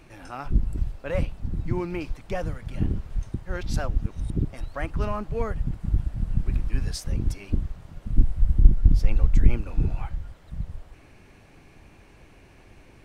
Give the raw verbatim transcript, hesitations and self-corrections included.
Yeah, huh? But hey, you and me together again. Here it's settled. And Franklin on board. We can do this thing, T. This ain't no dream no more.